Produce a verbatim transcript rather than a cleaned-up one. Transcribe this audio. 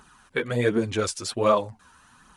It may have been just as well.